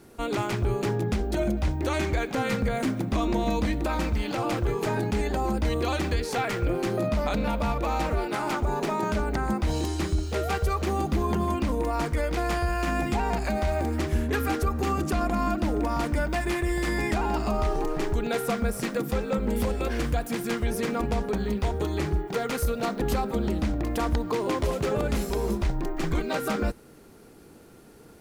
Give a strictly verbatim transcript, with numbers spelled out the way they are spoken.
Lando, time get, time get. Come on, we thank the Lord, oh. Thank the Lord, we done the shine, oh. Anababarana, babarana. If I took Kuru, no ageme, yeah. If I took Chara, no ageme, yeah. Goodness and mercy to follow me, follow me. That is the reason I'm bubbling, bubbling. Very soon I'll be traveling, travel go, Obodo Ibo. Goodness and mercy.